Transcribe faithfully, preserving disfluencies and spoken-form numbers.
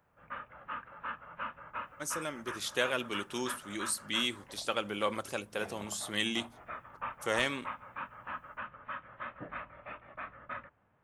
مثلا بتشتغل بلوتوث ويو اس بي، وبتشتغل باللي هو مدخل التلاتة ونص ملي، فاهم؟